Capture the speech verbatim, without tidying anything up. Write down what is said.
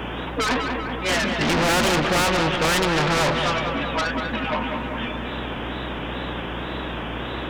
Yes. Did you have any problems finding the house?